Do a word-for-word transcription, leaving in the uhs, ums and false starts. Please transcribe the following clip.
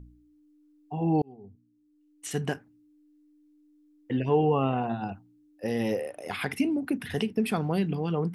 اوه، تصدق اللي هو آه، حاجتين ممكن تخليك تمشي على الميه، اللي هو لو انت